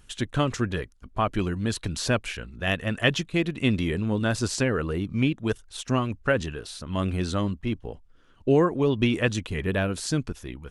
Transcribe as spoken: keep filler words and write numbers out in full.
to contradict the popular misconception that an educated Indian will necessarily meet with strong prejudice among his own people, or will be educated out of sympathy with